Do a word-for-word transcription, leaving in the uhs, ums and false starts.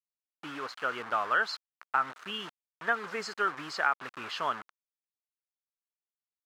Australian dollars ang fee ng visitor visa application.